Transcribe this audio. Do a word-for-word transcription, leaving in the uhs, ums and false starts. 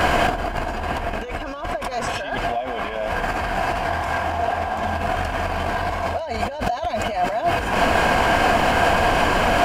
Did it come off that guy's truck? The plywood, yeah. Well, you got that on camera.